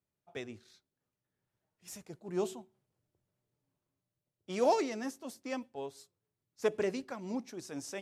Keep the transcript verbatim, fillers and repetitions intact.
pedir. Dice, qué curioso. Y hoy en estos tiempos se predica mucho y se enseña